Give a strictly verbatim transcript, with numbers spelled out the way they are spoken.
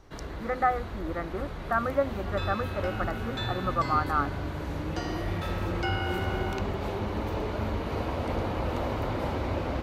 இரண்டாயிரத்தி இரண்டில் தமிழன் என்ற தமிழ் திரைப்படத்தில் அறிமுகமானார்.